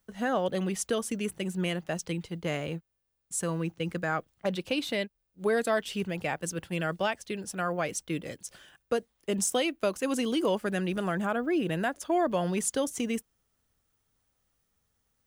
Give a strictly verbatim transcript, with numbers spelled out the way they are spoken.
withheld, and we still see these things manifesting today. So when we think about education, where's our achievement gap is between our Black students and our white students. But enslaved folks, it was illegal for them to even learn how to read, and that's horrible. And we still see these